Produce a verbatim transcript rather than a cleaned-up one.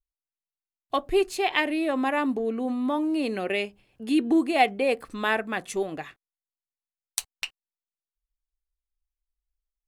Opiche ariyo marambulu mong'inore gi buge adek mar machunga.